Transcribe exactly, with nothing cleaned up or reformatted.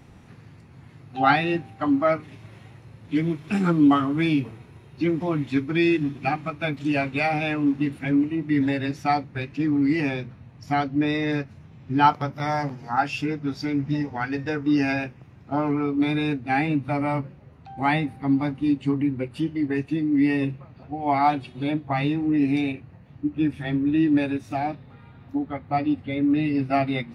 वाहिद, कंबर, मगवी, जिनको जबरी लापता किया गया है, उनकी फैमिली भी मेरे साथ बैठी हुई है। साथ में लापता राशिद हुसैन की वालिदा भी है और मेरे दाएं तरफ वाहिद कंबर की छोटी बच्ची भी बैठी हुई है। वो आज कैंप आई हुई है, उनकी फैमिली मेरे साथ वो कतारी कैंप में इज़हार